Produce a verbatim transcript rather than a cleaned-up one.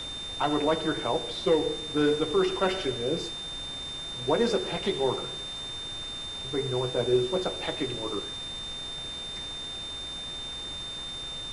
I would like your help. So the, the first question is, what is a pecking order? Anybody know what that is? What's a pecking order?